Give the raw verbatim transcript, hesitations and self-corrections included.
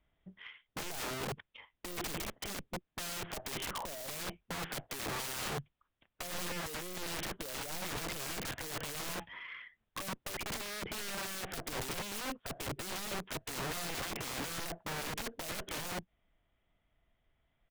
nhưng mà tôi thì tôi phát triển sức khỏe, tôi phát triển tôi với sức khỏe giáo như thế thật sự là còn tôi thì thì phát triển nhanh, phát triển nhanh, phát triển nhanh, phát triển nhanh, phát triển rất là rất là